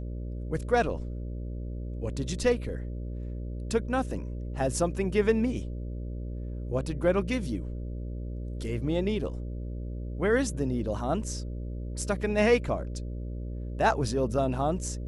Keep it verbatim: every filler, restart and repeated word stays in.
With Gretel. What did you take her? Took nothing. Had something given me. What did Gretel give you? Gave me a needle. Where is the needle, Hans? Stuck in the hay cart. That was ill done, Hans.